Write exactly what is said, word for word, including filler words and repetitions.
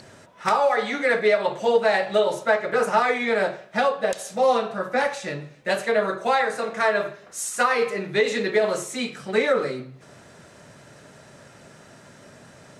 How are you going to be able to pull that little speck of dust? How are you going to help that small imperfection that's going to require some kind of sight and vision to be able to see clearly?